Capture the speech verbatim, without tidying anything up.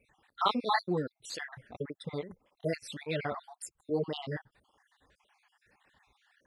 I'm like work, sir, I returned, answering in our old school manner.